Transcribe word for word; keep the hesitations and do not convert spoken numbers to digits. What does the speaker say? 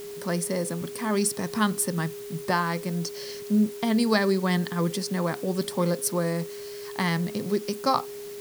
places and would carry spare pants in my bag, and anywhere we went I would just know where all the toilets were. Um, it, it got